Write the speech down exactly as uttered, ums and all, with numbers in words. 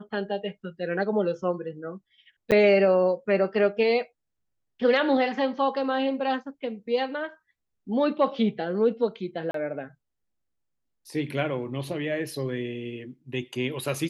tanta testosterona como los hombres, ¿no? Pero, pero creo que que una mujer se enfoque más en brazos que en piernas, muy poquitas, muy poquitas, la verdad. Sí, claro, no sabía eso de, de que, o sea, sí,